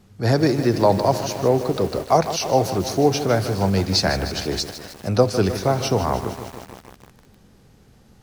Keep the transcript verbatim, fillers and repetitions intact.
We hebben in dit land afgesproken dat de arts over het voorschrijven van medicijnen beslist. En dat wil ik graag zo houden.